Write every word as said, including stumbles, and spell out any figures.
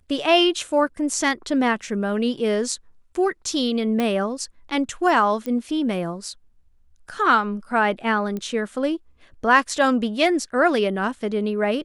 The age for consent to matrimony is fourteen in males and twelve in females. "Come," cried Alan cheerfully. "Blackstone begins early enough at any rate."